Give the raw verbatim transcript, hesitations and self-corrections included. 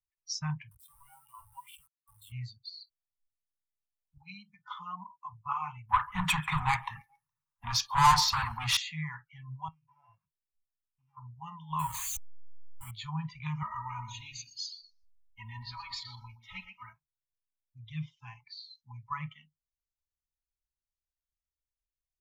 centers around our worship of Jesus. We become a body. We're interconnected. As Paul said, we share in one bread, in one loaf. We join together around Jesus. And in doing so, we take bread, we give thanks, we break it,